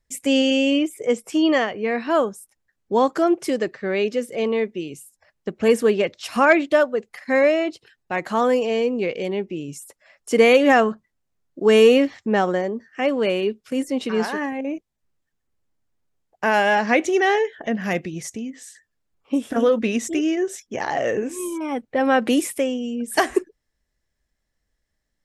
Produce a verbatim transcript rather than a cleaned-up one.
Beasties, it's Tina, your host. Welcome to the Courageous Inner Beast, the place where you get charged up with courage by calling in your inner beast. Today we have Wave Mellon. Hi, Wave. Please introduce yourself. Hi. Uh, hi, Tina, and hi, Beasties. Fellow Beasties. Yes. Yeah, they're my Beasties.